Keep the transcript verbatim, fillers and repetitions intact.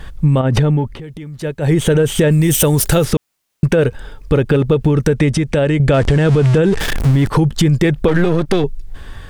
माझ्या मुख्य टीमच्या काही सदस्यांनी संस्था सोडल्यानंतर प्रकल्प पूर्ततेची तारीख गाठण्याबद्दल मी खूप चिंतेत पडलो होतो.